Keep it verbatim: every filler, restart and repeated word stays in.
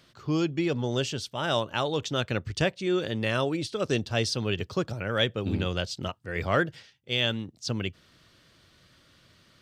could be a malicious file, and Outlook's not going to protect you. And now we still have to entice somebody to click on it, right? But mm-hmm. we know that's not very hard. And somebody